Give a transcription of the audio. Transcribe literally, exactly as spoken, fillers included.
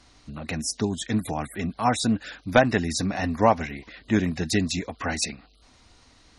against those involved in arson, vandalism and robbery during the Jinji uprising.